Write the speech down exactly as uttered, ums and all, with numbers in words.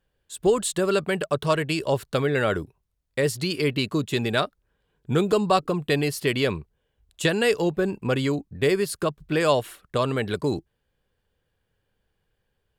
sports development authority of Tamil Nadu, ఎస్డీఏటీ కు చెందిన Nungambakkam tennis stadium Chennai open మరియు డేవిస్ కప్ ప్లే ఆఫ్ టోర్నమెంట్లకు